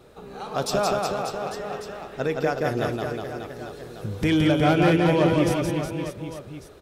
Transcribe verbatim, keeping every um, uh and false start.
अच्छा अरे क्या कहना, दिल लगाने को